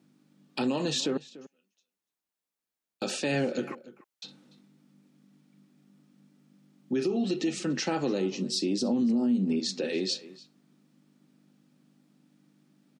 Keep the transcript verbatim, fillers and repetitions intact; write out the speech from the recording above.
An honest arrangement, a fair agreement. With all the different travel agencies online these days,